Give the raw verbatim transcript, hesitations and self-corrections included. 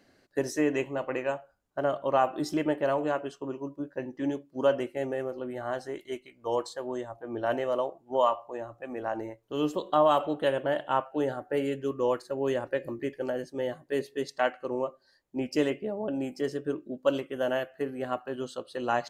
फिर से देखना पड़ेगा, है ना। और आप इसलिए मैं कह रहा हूँ कि आप इसको बिल्कुल भी कंटिन्यू पूरा देखें। मैं मतलब यहाँ से एक एक डॉट्स है वो यहाँ पे मिलाने वाला हूँ, वो आपको यहाँ पे मिलाने हैं। तो दोस्तों अब आपको क्या करना है, आपको यहाँ पे ये जो डॉट्स है वो यहाँ पे कंप्लीट करना है। जैसे मैं यहाँ पे इस पे स्टार्ट करूँगा, नीचे लेके आऊँगा, नीचे से फिर ऊपर लेके जाना है, फिर यहाँ पे जो सबसे लास्ट